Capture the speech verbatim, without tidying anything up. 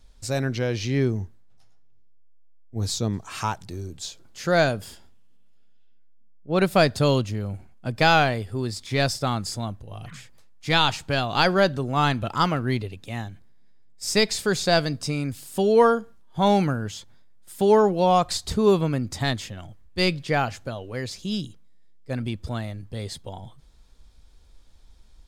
Let's energize you with some hot dudes. Trev, what if I told you a guy who was just on Slump Watch, Josh Bell, I read the line, but I'm going to read it again. Six for seventeen, four homers, four walks, two of them intentional. Big Josh Bell. Where's he going to be playing baseball?